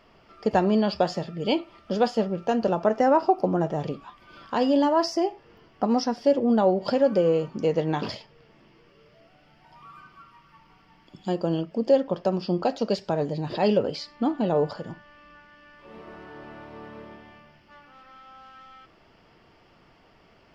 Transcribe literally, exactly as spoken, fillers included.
que también nos va a servir, ¿eh? Nos va a servir tanto la parte de abajo como la de arriba. Ahí en la base vamos a hacer un agujero de, de drenaje. Ahí con el cúter cortamos un cacho que es para el drenaje. Ahí lo veis, ¿no? El agujero.